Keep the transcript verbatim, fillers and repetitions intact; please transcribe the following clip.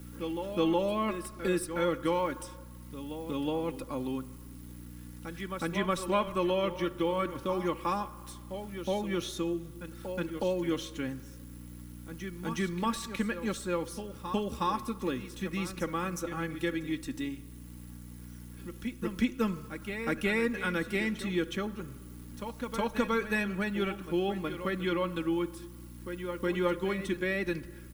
The Lord, the Lord is our God, the Lord, the Lord alone. And you must, and you must love the Lord your God with all your heart, all your soul, all your soul and, all, and your all your strength. And you must, and you must commit yourselves wholeheartedly to these commands that I am giving you today. Repeat them, Repeat them again, again and again to your children. Talk about, Talk about them when you're at home and when you're on the road, when you are going to bed and